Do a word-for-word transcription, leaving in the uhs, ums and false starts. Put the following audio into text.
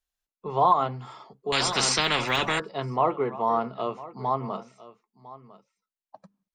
Vaughan was the son of Robert and Margaret Vaughan of Monmouth.